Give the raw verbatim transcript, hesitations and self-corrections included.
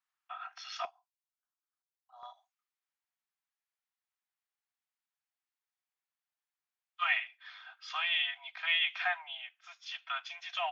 啊，至少。哦。对，所以你可以看你自己的经济状